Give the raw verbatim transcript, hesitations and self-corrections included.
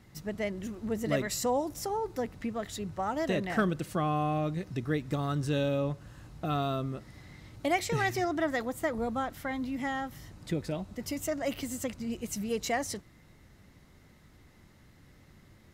But then, was it like, ever sold? Sold? Like people actually bought it? They had or no? Kermit the Frog, the Great Gonzo. Um, it actually reminds me a little bit of that. What's that robot friend you have? two X L. The two X L, because it's like it's V H S.